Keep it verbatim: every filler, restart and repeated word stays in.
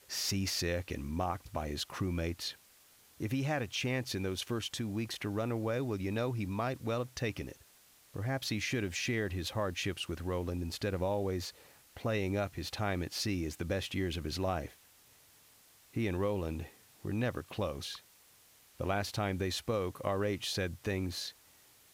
seasick and mocked by his crewmates. If he had a chance in those first two weeks to run away, well, you know, he might well have taken it. Perhaps he should have shared his hardships with Roland instead of always playing up his time at sea as the best years of his life. He and Roland were never close. The last time they spoke, R H said things